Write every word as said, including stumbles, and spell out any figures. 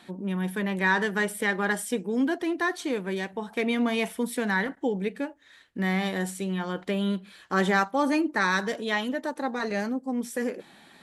minha mãe foi negada, vai ser agora a segunda tentativa, e é porque minha mãe é funcionária pública, né? Assim, ela tem, ela já é aposentada e ainda está trabalhando como ser,